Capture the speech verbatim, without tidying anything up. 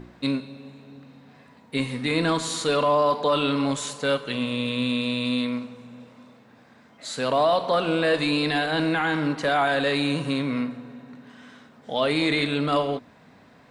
اهدنا الصراط المستقيم صراط الذين أنعمت عليهم غير المغضوب